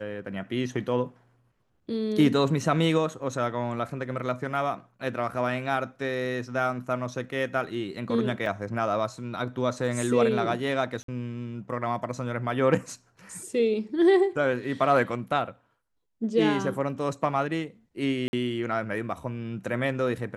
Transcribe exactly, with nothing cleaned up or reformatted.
eh, tenía piso y todo. Y Mm, todos mis amigos, o sea, con la gente que me relacionaba, eh, trabajaba en artes, danza, no sé qué, tal. Y en Coruña, mm, ¿qué haces? Nada, vas, actúas en el lugar en La sí, Gallega, que es un programa para señores mayores, sí, ¿sabes? Y para de contar. Y se ya. fueron todos para Madrid y una vez me dio un bajón tremendo, dije,